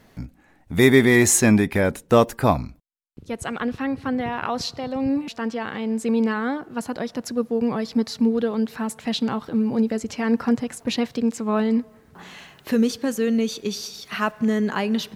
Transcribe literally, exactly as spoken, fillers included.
w w w punkt syndicat punkt com. Jetzt am Anfang von der Ausstellung stand ja ein Seminar. Was hat euch dazu bewogen, euch mit Mode und Fast Fashion auch im universitären Kontext beschäftigen zu wollen? Für mich persönlich, ich habe ein eigenes